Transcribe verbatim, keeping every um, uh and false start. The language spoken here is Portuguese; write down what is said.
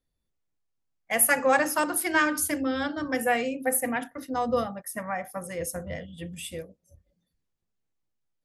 Essa agora é só do final de semana, mas aí vai ser mais para o final do ano que você vai fazer essa viagem de mochila.